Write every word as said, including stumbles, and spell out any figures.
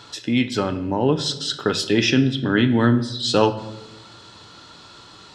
It feeds on molluscs, crustaceans, marine worms, kelp.